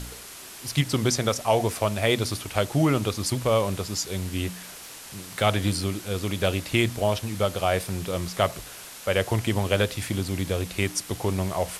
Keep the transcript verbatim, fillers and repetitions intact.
es gibt so ein bisschen das Auge von, hey, das ist total cool und das ist super und das ist irgendwie gerade die Solidarität branchenübergreifend. Es gab bei der Kundgebung relativ viele Solidaritätsbekundungen auch